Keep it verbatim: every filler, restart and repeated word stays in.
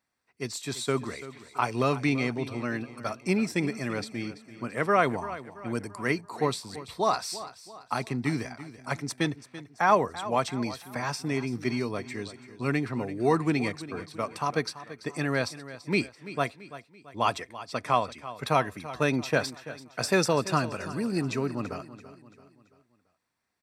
It's just so great. I love being able to learn about anything that interests me whenever I want. And with the Great Courses Plus, I can do that. I can spend hours watching these fascinating video lectures, learning from award-winning experts about topics that interest me, like logic, psychology, photography, playing chess. I say this all the time, but I really enjoyed one about